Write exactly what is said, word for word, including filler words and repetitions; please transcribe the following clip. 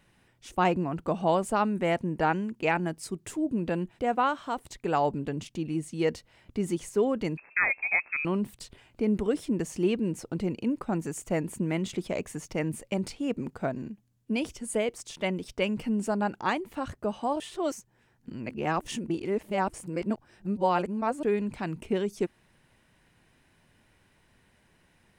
Schweigen und Gehorsam werden dann gerne zu Tugenden der wahrhaft Glaubenden stilisiert, die sich so den Vernunft, den Brüchen des Lebens und den Inkonsistenzen menschlicher Existenz entheben können. Nicht selbstständig denken, sondern einfach Gehorschuss. Kann Kirche